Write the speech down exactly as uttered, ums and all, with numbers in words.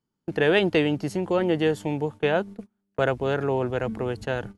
Entre veinte y veinticinco años ya es un bosque apto para poderlo volver a aprovechar